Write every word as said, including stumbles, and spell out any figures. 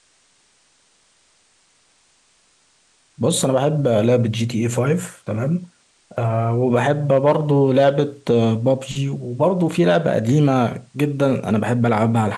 بص انا بحب لعبة جي تي اي خمسة. تمام. آه وبحب برضو لعبة بابجي، وبرضو في لعبة قديمة جدا انا بحب العبها